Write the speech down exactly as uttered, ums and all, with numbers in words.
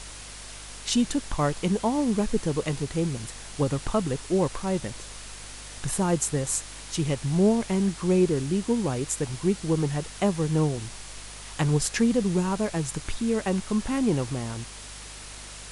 She took part in all reputable entertainment, whether public or private. Besides this, she had more and greater legal rights than Greek women had ever known, and was treated rather as the peer and companion of man.